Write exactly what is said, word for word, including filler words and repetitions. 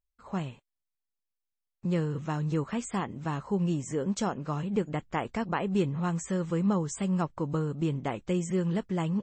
khỏe. Nhờ vào nhiều khách sạn và khu nghỉ dưỡng trọn gói được đặt tại các bãi biển hoang sơ với màu xanh ngọc của bờ biển Đại Tây Dương lấp lánh,